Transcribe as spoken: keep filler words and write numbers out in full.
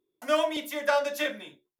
No meteor down the chimney!